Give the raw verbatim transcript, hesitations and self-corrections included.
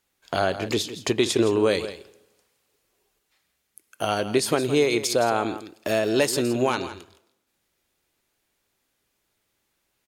uh, traditional way. Uh, this one here, it's um, uh, lesson one.